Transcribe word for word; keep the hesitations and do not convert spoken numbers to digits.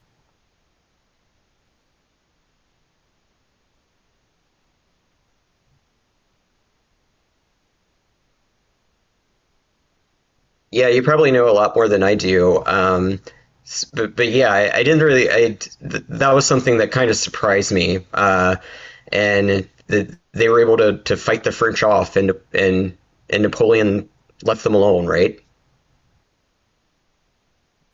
Yeah, you probably know a lot more than I do. Um, s- but, but yeah, I, I didn't really. I th that was something that kind of surprised me. Uh, and the, they were able to, to fight the French off, and and and Napoleon left them alone, right?